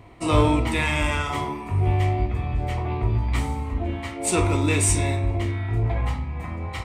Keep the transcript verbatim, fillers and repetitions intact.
Slow down. Took a listen.